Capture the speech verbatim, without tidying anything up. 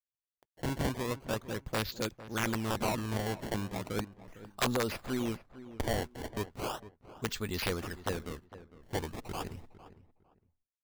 Sometimes it looks like they're placed at randomly about in the mold. Of those three polls, which would you say was your favorite?